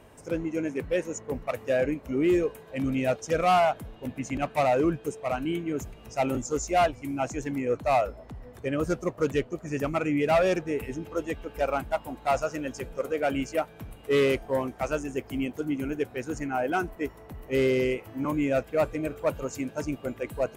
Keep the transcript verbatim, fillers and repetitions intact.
tres millones de pesos, con parqueadero incluido, en unidad cerrada, con piscina para adultos, para niños, salón social, gimnasio semidotado. Tenemos otro proyecto que se llama Riviera Verde, es un proyecto que arranca con casas en el sector de Galicia, eh, con casas desde quinientos millones de pesos en adelante, eh, una unidad que va a tener cuatrocientas cincuenta y cuatro